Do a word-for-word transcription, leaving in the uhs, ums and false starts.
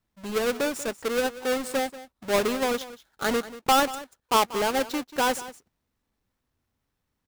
Beardo सक्रिय कोळसो body wash आनी पांच पापलावाची कास